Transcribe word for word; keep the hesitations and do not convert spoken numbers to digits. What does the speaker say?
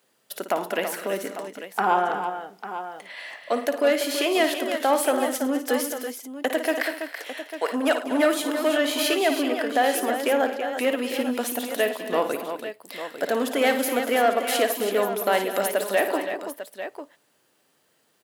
что там происходит. А, а, он такое ощущение, что пытался натянуть, то есть это как... У меня, у меня очень похожие ощущения были, когда я смотрела первый фильм по Стартреку новый. Потому что я его смотрела вообще с нулем знаний по Стартреку.